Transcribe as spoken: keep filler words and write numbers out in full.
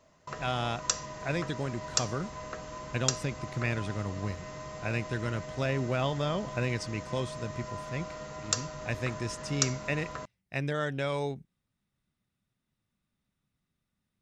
Uh, I think they're going to cover. I don't think the Commanders are going to win. I think they're going to play well, though. I think it's going to be closer than people think. Mm-hmm. I think this team, and it, and there are no